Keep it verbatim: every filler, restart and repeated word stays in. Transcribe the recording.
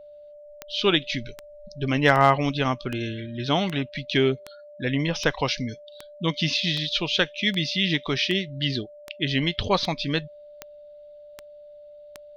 sur les cubes, de manière à arrondir un peu les, les angles et puis que la lumière s'accroche mieux. Donc ici, sur chaque cube, ici j'ai coché biseau et j'ai mis trois centimètres.